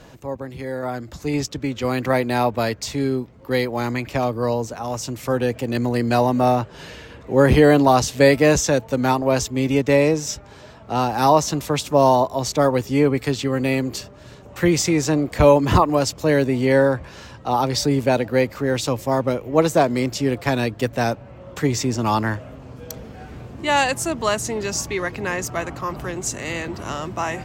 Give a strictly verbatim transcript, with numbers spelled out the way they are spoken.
Thorburn here. I'm pleased to be joined right now by two great Wyoming Cowgirls, Allison Furtick and Emily Mellema. We're here in Las Vegas at the Mountain West Media Days. Uh, Allison, first of all, I'll start with you because you were named preseason co-Mountain West Player of the Year. Uh, obviously, you've had a great career so far, but what does that mean to you to kind of get that preseason honor? Yeah, it's a blessing just to be recognized by the conference and um, by